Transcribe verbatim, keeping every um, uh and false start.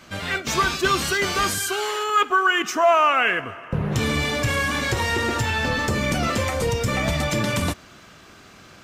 Introducing the Slippery Tribe!